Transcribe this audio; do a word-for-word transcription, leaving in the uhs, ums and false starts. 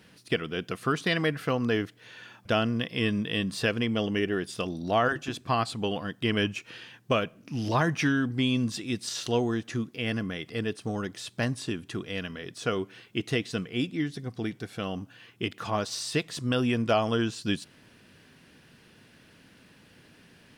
You know, the, the first animated film they've done in, in seventy millimeter. It's the largest possible image, but larger means it's slower to animate and it's more expensive to animate. So it takes them eight years to complete the film. It costs six million dollars. There's